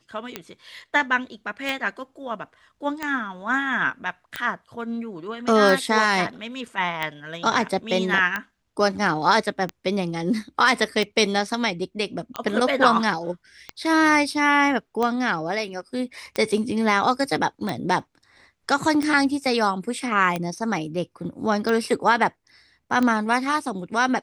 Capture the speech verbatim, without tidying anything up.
เขามาอยู่สิแต่บางอีกประเภทอะก็กลัวแบบกลัวเหงาว่าแบบขาดคนอยู่ด้วยเออไม่ได้กใช่ลัวแฟนไม่มีแฟนอะไรออ้อย่างเงี้ยอาจจะมีนะเป็นแบบกลัวเหงาอ้ออาจจะแบบเป็นอย่างนั้นอ้ออาจจะเคยเป็นนะสมัยเด็กๆแบบเอาเป็นโรเคยเป็นเหรอคกลัวเหงาใช่ใช่แบบกลัวเหงาอะไรอย่างเงี้ยคือแต่จริงๆแล้วอ้อก็จะแบบเหมือนแบบก็ค่อนข้างที่จะยอมผู้ชายนะสมัยเด็กคุณอ้วนก็รู้สึกว่าแบบประมาณว่าถ้าสมมติว่าแบบ